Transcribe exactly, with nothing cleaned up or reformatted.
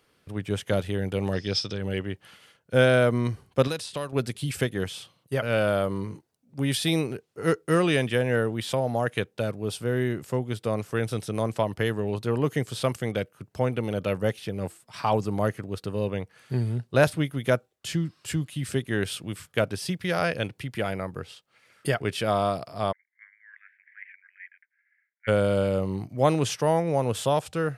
we just got here in Denmark yesterday, maybe. Um, but let's start with the key figures. Yeah. Um, we've seen er- early in January, we saw a market that was very focused on, for instance, the non-farm payrolls. They were looking for something that could point them in a direction of how the market was developing. Mm-hmm. Last week, we got two two key figures. We've got the C P I and the P P I numbers, yeah, which are um, um, one was strong, one was softer.